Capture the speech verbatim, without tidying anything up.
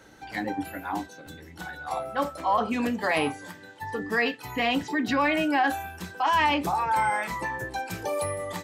Can't even pronounce it. I'm giving my dog. Nope, all human grade. Awesome. So great. Thanks for joining us. Bye. Bye.